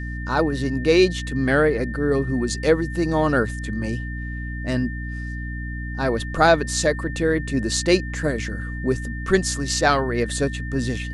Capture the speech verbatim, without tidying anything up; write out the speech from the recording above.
I was engaged to marry a girl who was everything on earth to me, and I was private secretary to the state treasurer with the princely salary of such a position.